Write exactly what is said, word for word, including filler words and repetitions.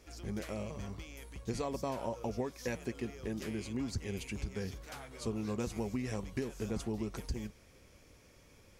And uh, it's all about a, a work ethic in, in, in this music industry today. So, you know, that's what we have built, and that's what we'll continue.